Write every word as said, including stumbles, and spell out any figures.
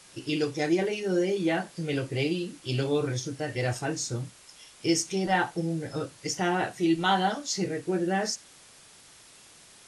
y lo que había leído de ella, que me lo creí, y luego resulta que era falso, es que era un, estaba filmada, si recuerdas,